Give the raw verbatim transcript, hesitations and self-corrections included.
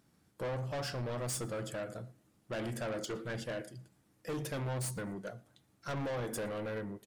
بارها شما را صدا کردم ولی توجه نکردید. التماس نمودم اما اعتنا ننمودید.